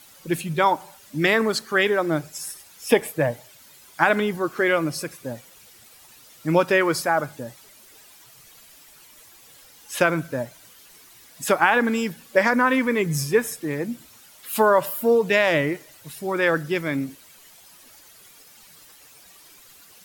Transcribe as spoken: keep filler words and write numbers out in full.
But if you don't, man was created on the sixth day. Adam and Eve were created on the sixth day. And what day was Sabbath day? Seventh day. So Adam and Eve, they had not even existed for a full day before they are given